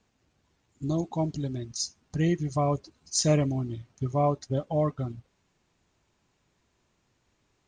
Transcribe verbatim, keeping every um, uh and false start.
No compliments. Pray without ceremony, without the organ.